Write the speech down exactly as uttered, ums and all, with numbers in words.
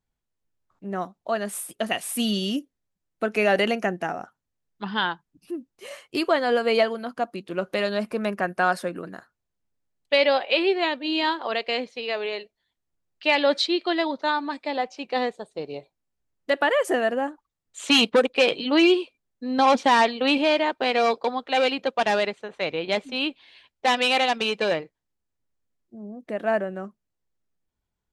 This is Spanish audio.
No, bueno, sí- o sea, sí, porque a Gabriel le encantaba. Ajá. Y bueno, lo veía algunos capítulos, pero no es que me encantaba Soy Luna. Pero es idea mía, ahora que decía Gabriel, que a los chicos les gustaba más que a las chicas de esa serie. ¿Te parece, verdad? Sí, porque Luis, no, o sea, Luis era, pero como clavelito para ver esa serie. Y así también era el amiguito de él. Mm, qué raro, ¿no?